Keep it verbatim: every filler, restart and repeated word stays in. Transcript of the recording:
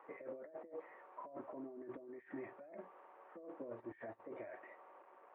به عبارت کارکنان دانش محور را بازنشسته کرده.